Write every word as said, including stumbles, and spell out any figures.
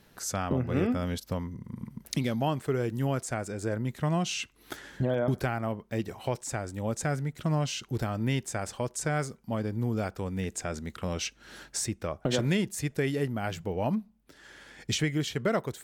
számokban uh-huh. értem, nem is tudom. Igen, van fölül egy nyolcszázezer mikronos, Jaja. utána egy hatszáz-nyolcszáz mikronos, utána négyszáz-hatszáz, majd egy nullától négyszáz mikronos szita. Okay. És a négy szita így egymásban van, és végül is, ha berakod